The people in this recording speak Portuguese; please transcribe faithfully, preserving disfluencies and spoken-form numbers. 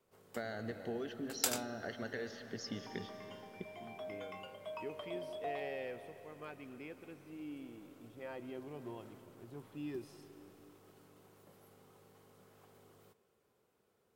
Pra depois começar as matérias específicas. Entendo. Eu fiz, é, eu sou formado em letras e engenharia agronômica, mas eu fiz